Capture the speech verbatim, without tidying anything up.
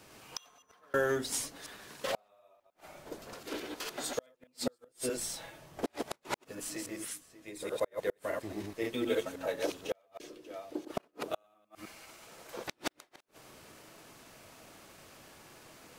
curves, uh, striping surfaces. You can see these, these are quite different. They do different types of jobs. Um,